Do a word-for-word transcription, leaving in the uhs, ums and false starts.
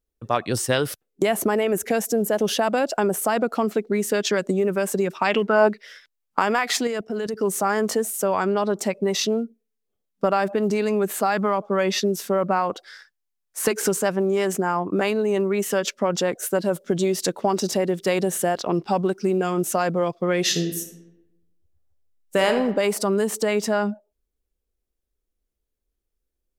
about yourself? Yes, my name is Kirsten Zettel-Schabert. I'm a cyber conflict researcher at the University of Heidelberg. I'm actually a political scientist, so I'm not a technician, but I've been dealing with cyber operations for about six or seven years now, mainly in research projects that have produced a quantitative data set on publicly known cyber operations. Then, based on this data,